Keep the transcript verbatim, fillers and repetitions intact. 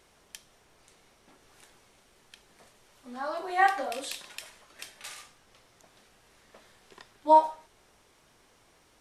Well, now that we have those, well,